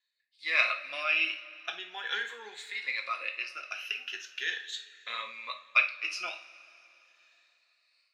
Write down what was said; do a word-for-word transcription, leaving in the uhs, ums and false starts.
Yeah, my, I mean, my overall feeling about it is that I think it's good. Um, I, it's not